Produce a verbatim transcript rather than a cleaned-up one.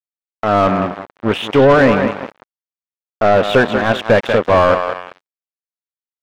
um, restoring uh, certain aspects of our